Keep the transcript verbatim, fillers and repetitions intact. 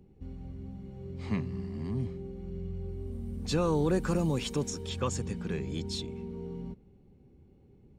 ふん。じゃあ俺からも一つ聞かせてくれ、イチ。